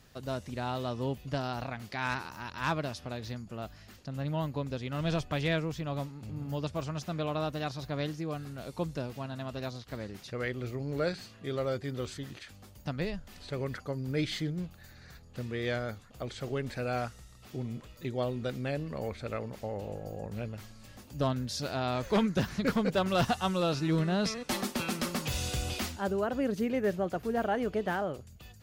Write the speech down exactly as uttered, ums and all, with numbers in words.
de tirar l'adob, d'arrencar arbres, per exemple. S'han de tenir molt en compte, i no només els pagesos, sinó que moltes persones també a l'hora de tallar-se els cabells diuen compte quan anem a tallar-se els cabells. Cabell, les ungles i l'hora de tindre els fills. També? Segons com neixin, també ja el següent serà un igual de nen o serà un, o nena. Doncs uh, compte, compte amb, la, amb les llunes. Eduard Virgili des d'Altafulla Ràdio, què tal?